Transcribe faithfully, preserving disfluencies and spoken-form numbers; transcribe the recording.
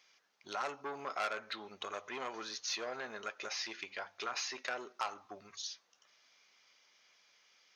L'album ha raggiunto la prima posizione nella classifica Classical Albums.